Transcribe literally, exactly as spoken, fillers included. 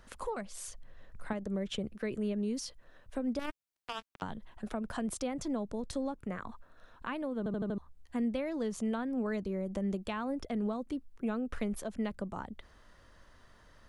Of course, cried the merchant, greatly amused. From Baghdad and from Constantinople to Lucknow. I know them, and there lives none worthier than the gallant and wealthy young prince of Nekabad.